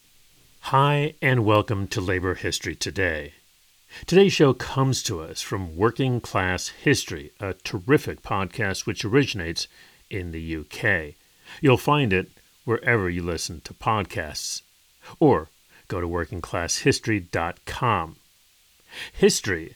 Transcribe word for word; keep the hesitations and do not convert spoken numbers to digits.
Hi, and welcome to Labor History Today. Today's show comes to us from Working Class History, a terrific podcast which originates in the U K. You'll find it wherever you listen to podcasts, or go to working class history dot com. History